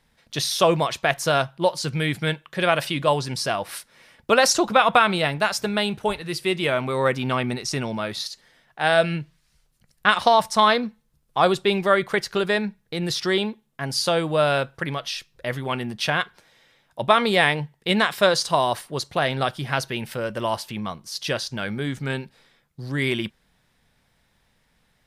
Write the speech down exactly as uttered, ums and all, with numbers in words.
Just so much better. Lots of movement. Could have had a few goals himself. But let's talk about Aubameyang. That's the main point of this video, and we're already nine minutes in almost. Um, at halftime, I was being very critical of him in the stream, and so were pretty much everyone in the chat. Aubameyang, in that first half, was playing like he has been for the last few months. Just no movement. Really